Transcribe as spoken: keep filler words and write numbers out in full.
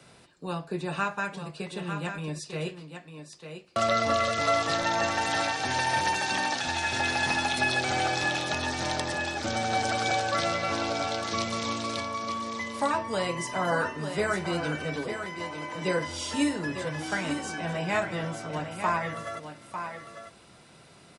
Well, could you hop out to well, the kitchen and get me a steak? And get me a steak? Frog legs are very big in Italy. They're huge in France, and they have been for like five